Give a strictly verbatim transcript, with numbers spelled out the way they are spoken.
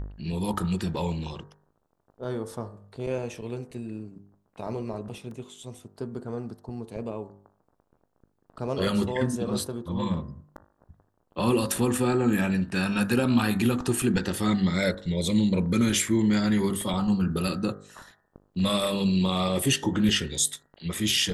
الموضوع كان متعب أوي النهاردة. ايوه فاهمك، هي شغلانة التعامل مع البشر دي خصوصا في الطب كمان بتكون متعبة أوي. كمان هي أطفال زي متعبة ما أنت أصلا بتقول. اه. اه الأطفال فعلا، يعني أنت نادرا ما هيجيلك طفل بيتفاهم معاك، معظمهم ربنا يشفيهم يعني ويرفع عنهم البلاء ده. ما ما فيش كوجنيشن يا اسطى، ما فيش